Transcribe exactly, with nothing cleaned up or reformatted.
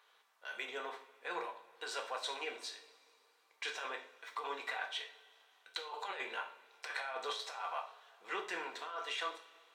milionów euro zapłacą Niemcy. Czytamy w komunikacie. To kolejna taka dostawa. W lutym dwa tysiące